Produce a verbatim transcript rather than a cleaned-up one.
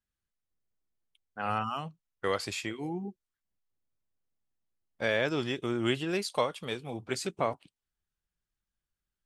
Ah, eu assisti o. É, do Li- o Ridley Scott mesmo, o principal.